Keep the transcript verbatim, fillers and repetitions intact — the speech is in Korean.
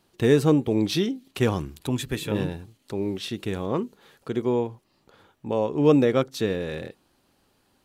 대선 동시 개헌, 동시 패션, 네, 동시 개헌, 그리고 뭐 의원 내각제